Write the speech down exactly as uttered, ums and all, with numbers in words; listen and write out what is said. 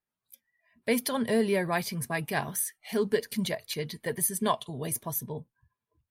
Based on earlier writings by Gauss, Hilbert conjectured that this is not always possible.